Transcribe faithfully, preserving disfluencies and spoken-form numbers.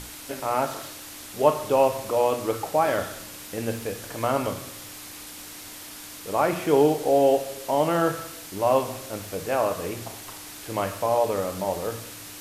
asks, what doth God require in the fifth commandment? That I show all honor, love, and fidelity to my father and mother,